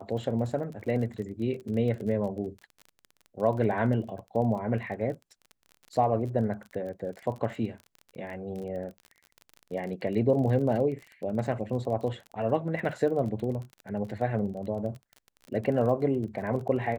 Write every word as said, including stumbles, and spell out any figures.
تسعتاشر مثلا هتلاقي ان تريزيجيه مية في المية موجود. الراجل عامل ارقام وعامل حاجات صعبه جدا انك تفكر فيها. يعني يعني كان ليه دور مهم قوي في مثلا في ألفين وسبعتاشر، على الرغم ان احنا خسرنا البطوله، انا متفهم الموضوع ده، لكن الراجل كان عامل كل حاجه.